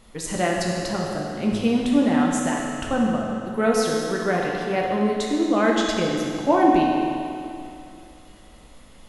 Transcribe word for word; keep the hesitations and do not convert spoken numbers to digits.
had answered the telephone and came to announce that Twemlow, the grocer, regretted he had only two large tins of corned beef.